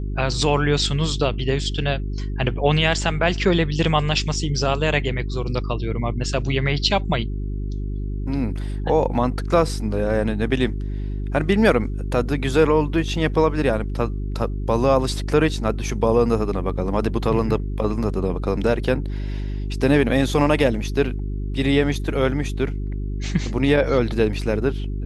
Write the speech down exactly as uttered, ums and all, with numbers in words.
e, zorluyorsunuz da bir de üstüne hani onu yersem belki ölebilirim anlaşması imzalayarak yemek zorunda kalıyorum abi. Mesela bu yemeği hiç yapmayın. Hmm, o mantıklı aslında ya, yani ne bileyim. Hani bilmiyorum, tadı güzel olduğu için yapılabilir yani. Ta, ta- balığa alıştıkları için hadi şu balığın da tadına bakalım, hadi bu Hı balığın hı. da balığın da tadına bakalım derken işte ne bileyim en sonuna gelmiştir. Biri yemiştir, ölmüştür. Bunu ya öldü demişlerdir